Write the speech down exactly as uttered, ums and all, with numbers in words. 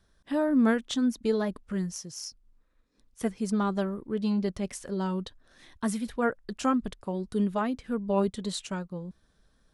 "Her merchants be like princes," said his mother, reading the text aloud, as if it were a trumpet call to invite her boy to the struggle.